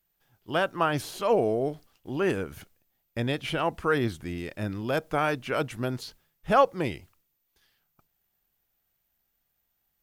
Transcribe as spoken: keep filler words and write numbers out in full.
Let my soul live, and it shall praise thee, and let thy judgments help me.